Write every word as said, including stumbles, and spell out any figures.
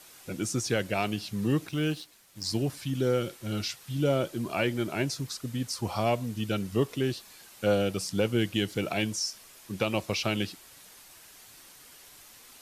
dann ist es ja gar nicht möglich, so viele äh, Spieler im eigenen Einzugsgebiet zu haben, die dann wirklich äh, das Level G F L eins und dann auch wahrscheinlich